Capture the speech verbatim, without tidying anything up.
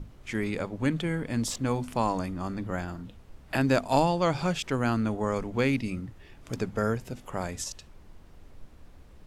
of winter and snow falling on the ground, and that all are hushed around the world waiting for the birth of Christ.